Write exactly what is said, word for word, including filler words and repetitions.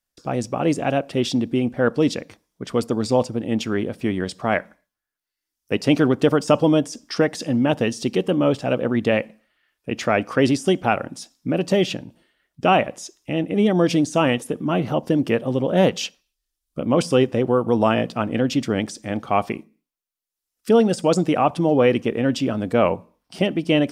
by his body's adaptation to being paraplegic, which was the result of an injury a few years prior. They tinkered with different supplements, tricks, and methods to get the most out of every day. They tried crazy sleep patterns, meditation, diets, and any emerging science that might help them get a little edge. But mostly, they were reliant on energy drinks and coffee. Feeling this wasn't the optimal way to get energy on the go, Kent began